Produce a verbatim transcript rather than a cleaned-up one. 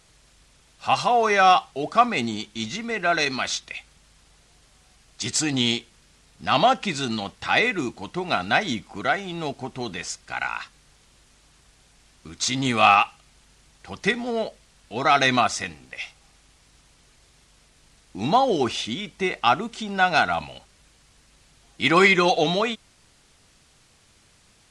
母親おかめにいじめられまして、実に生傷の絶えることがないくらいのことですから、うちにはとてもおられませんで、馬を引いて歩きながらもいろいろ思い